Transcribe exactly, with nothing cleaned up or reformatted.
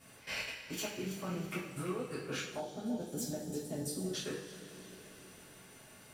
Ich habe nicht von Würge gesprochen, das ist mir ein bisschen zugeschnitten.